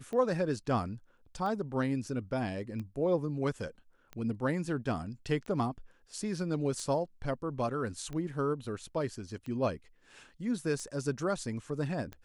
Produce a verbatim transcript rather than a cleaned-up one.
Before the head is done, tie the brains in a bag and boil them with it. When the brains are done, take them up, season them with salt, pepper, butter, and sweet herbs or spices if you like. Use this as a dressing for the head.